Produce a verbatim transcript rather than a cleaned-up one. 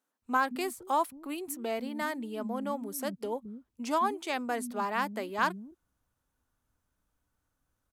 માર્કેસ of ક્વીન્સબેરીના નિયમોનો મુસદ્દો John chambers દ્વારા તૈયાર